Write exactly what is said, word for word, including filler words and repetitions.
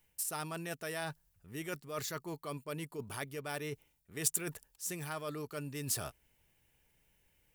सामान्यतया विगत वर्षको कम्पनीको भाग्यबारे विस्तृत सिंहावलोकन दिन्छ।